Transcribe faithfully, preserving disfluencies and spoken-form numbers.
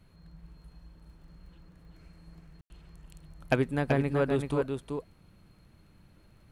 अब इतना करने के बाद दोस्तों दोस्तों